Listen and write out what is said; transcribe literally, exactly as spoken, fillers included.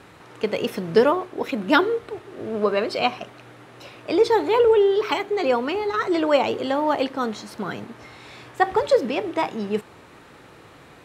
كده ايه في الذره واخد جنب وما بيعملش اي حاجه. اللي شغال والحياتنا اليوميه العقل الواعي اللي هو الكونشس مايند. سبكونشس بيبدا